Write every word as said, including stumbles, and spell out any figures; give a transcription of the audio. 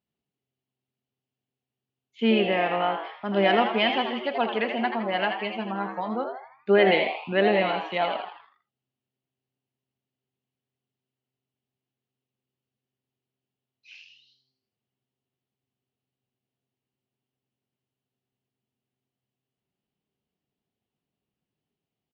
Sí, de verdad. Cuando ya lo piensas, es que cualquier escena cuando ya la piensas más a fondo, duele, duele demasiado.